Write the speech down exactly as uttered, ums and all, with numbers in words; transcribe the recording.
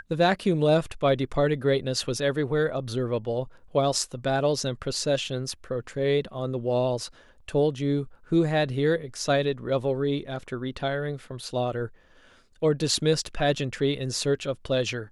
The vacuum left by departed greatness was everywhere observable, whilst the battles and processions portrayed on the walls told you who had here excited revelry after retiring from slaughter, or dismissed pageantry in search of pleasure.